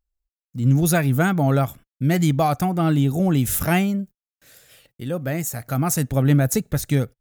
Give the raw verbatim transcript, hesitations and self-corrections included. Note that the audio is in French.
des nouveaux arrivants, ben, on leur met des bâtons dans les roues, on les freine. Et là, ben, ça commence à être problématique parce que